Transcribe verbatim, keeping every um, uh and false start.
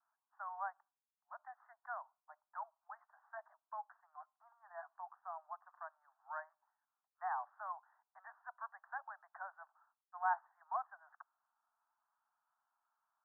So, like, let that shit go. Like, don't waste a second focusing on any of that. Focus on what's in front of you right now. So, and this is a perfect segue because of the last few months of this